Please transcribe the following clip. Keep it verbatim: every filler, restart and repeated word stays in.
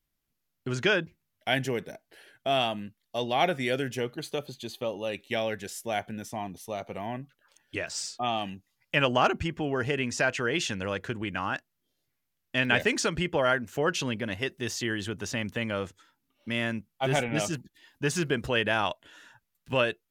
It was good. I enjoyed that. Um, a lot of the other Joker stuff has just felt like y'all are just slapping this on to slap it on. Yes. Um, and a lot of people were hitting saturation. They're like, could we not? And yeah. I think some people are unfortunately going to hit this series with the same thing of, man, this, this is this has been played out. But